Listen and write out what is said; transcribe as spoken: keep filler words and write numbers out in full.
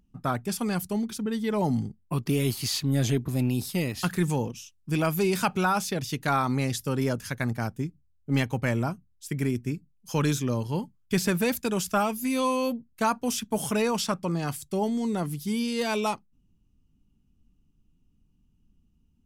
και στον εαυτό μου και στον περίγυρό μου. Ότι έχεις μια ζωή που δεν είχες. Ακριβώς. Δηλαδή, είχα πλάσει αρχικά μια ιστορία ότι είχα κάνει κάτι με μια κοπέλα στην Κρήτη, χωρίς λόγο. Και σε δεύτερο στάδιο, κάπως υποχρέωσα τον εαυτό μου να βγει, αλλά.